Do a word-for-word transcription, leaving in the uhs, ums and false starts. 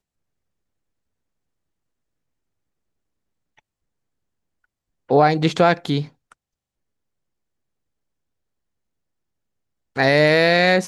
Ou ainda estou aqui. É,